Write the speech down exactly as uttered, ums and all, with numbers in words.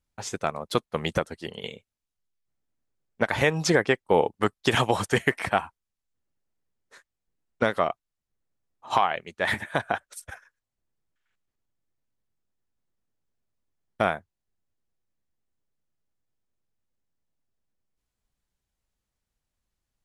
してたのをちょっと見たときに、なんか返事が結構ぶっきらぼうというか、なんか、はい、みたいな。はい。